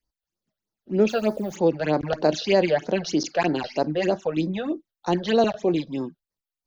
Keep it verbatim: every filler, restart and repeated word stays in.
No s'ha de confondre amb la terciària franciscana, també de Foligno, Àngela de Foligno.